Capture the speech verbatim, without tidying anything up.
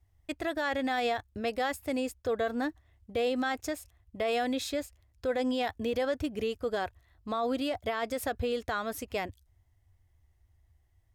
ചരിത്രകാരനായ മെഗാസ്തനീസ് തുടർന്ന് Deimachus, Dionysus തുടങ്ങിയ നിരവധി ഗ്രീക്കുകാർ മൗര്യ രാജസഭയിൽ താമസിക്കാൻ